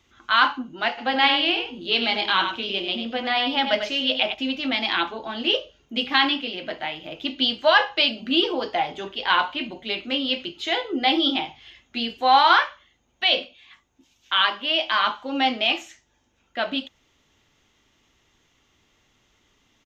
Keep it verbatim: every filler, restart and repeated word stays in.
आप मत बनाइए, ये मैंने आपके लिए नहीं बनाई है बच्चे, ये एक्टिविटी मैंने आपको ओनली दिखाने के लिए बताई है कि पी फॉर पिग भी होता है, जो कि आपकी बुकलेट में ये पिक्चर नहीं है। P for pig. आगे आपको मैं नेक्स्ट कभी